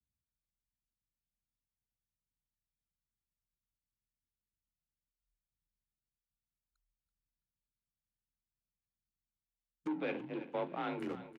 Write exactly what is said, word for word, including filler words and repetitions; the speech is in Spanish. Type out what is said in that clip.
Super, el pop anglo.